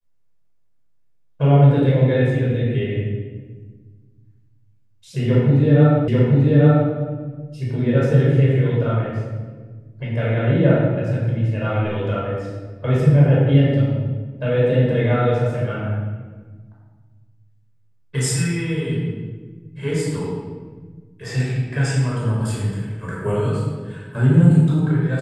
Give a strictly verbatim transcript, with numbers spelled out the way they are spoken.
Solamente tengo que decirte que si yo pudiera, si yo pudiera, si pudiera ser el jefe otra vez, me encargaría de hacerte miserable otra vez. A veces me arrepiento de haberte entregado esa semana. Ese gesto es el que casi mata a una paciente. ¿Lo recuerdas? Adivina que tuvo que venir a